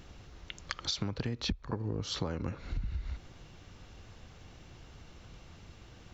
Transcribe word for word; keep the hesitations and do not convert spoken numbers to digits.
смотреть про слаймы